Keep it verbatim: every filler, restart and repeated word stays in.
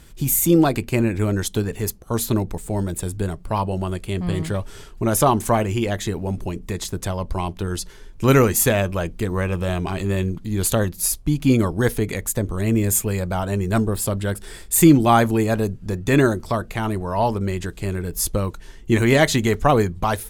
He seemed like a candidate who understood that his personal performance has been a problem on the campaign mm. trail. When I saw him Friday, he actually at one point ditched the teleprompters, literally said, like, get rid of them, I, and then you know, started speaking or riffing extemporaneously about any number of subjects, seemed lively at a, the dinner in Clark County where all the major candidates spoke. You know, he actually gave probably by